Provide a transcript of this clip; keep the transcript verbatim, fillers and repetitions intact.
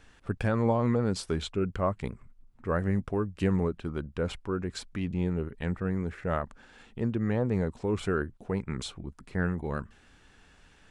For ten long minutes they stood talking, driving poor Gimlet to the desperate expedient of entering the shop and demanding a closer acquaintance with Cairngorm.